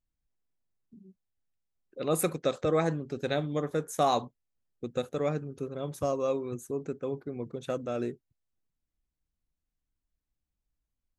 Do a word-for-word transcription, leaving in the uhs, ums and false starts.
انا اصلا كنت اختار واحد من توتنهام المره اللي فاتت صعب. كنت اختار واحد من توتنهام صعب قوي، بس قلت انت ممكن ما تكونش عدى عليه.